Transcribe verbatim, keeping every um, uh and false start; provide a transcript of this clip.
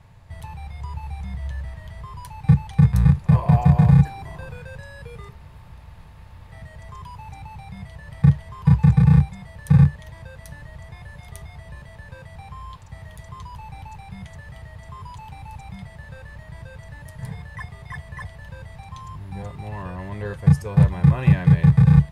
Still have my money I made.